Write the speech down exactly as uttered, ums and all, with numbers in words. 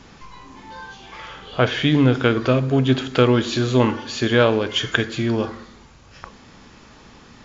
афина когда будет второй сезон сериала чикатило